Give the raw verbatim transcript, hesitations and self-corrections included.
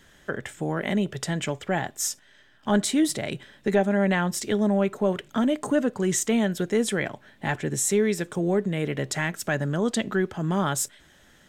for any potential threats. On Tuesday, the governor announced Illinois, quote, unequivocally stands with Israel after the series of coordinated attacks by the militant group Hamas